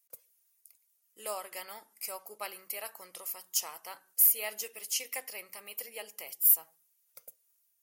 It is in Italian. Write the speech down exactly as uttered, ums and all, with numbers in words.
L'organo, che occupa l'intera controfacciata, si erge per circa trenta metri di altezza.